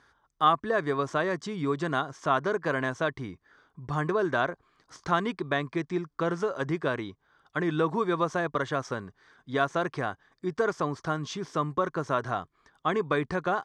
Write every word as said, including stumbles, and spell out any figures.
आपल्या व्यवसायाची योजना सादर करण्यासाठी भांडवलदार, स्थानिक बँकेतील कर्ज अधिकारी आणि लघु व्यवसाय प्रशासन यासारख्या इतर संस्थांशी संपर्क साधा आणि बैठका